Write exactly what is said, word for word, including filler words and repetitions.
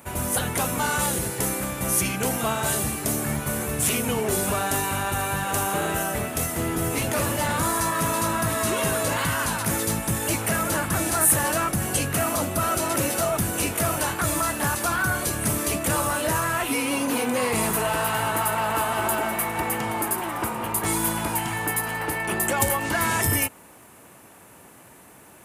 Saan ka man, sino man, sino man, ikaw na, ikaw na ang masarap, ikaw ang paborito, ikaw na ang matapang, ikaw ang lahing Ginebra. Ikaw ang lahing